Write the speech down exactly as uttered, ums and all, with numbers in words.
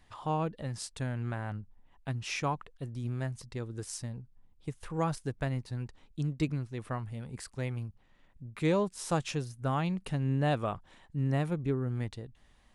hard and stern man, and shocked at the immensity of the sin, he thrust the penitent indignantly from him, exclaiming, "Guilt such as thine can never, never be remitted."